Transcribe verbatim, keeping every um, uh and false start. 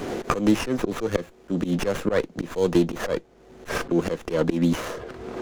conditions also have to be just right before they decide to have their babies.